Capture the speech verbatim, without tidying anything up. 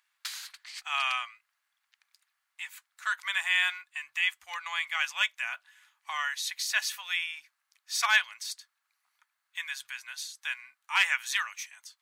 Um, if Kirk Minahan and Dave Portnoy and guys like that are successfully silenced in this business, then I have zero chance.